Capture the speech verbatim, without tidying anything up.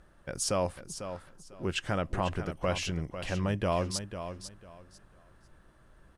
itself, itself which kind of prompted the question, can my dogs